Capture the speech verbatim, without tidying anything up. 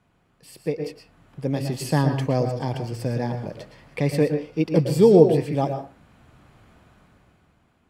spit the message sound twelve out of the third outlet. Okay, so it, it absorbs, if you like,